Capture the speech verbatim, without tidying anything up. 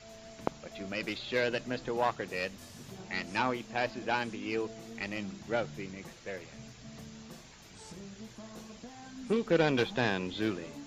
But you may be sure that Mister Walker did, and now he passes on to you an engrossing experience. Who could understand Zuli?